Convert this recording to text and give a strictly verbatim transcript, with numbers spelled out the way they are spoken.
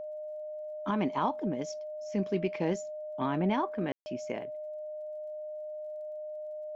I'm an alchemist simply because I'm an alchemist, he said.